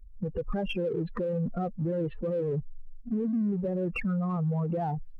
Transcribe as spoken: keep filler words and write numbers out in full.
but the pressure is going up very slowly. Maybe you better turn on more gas."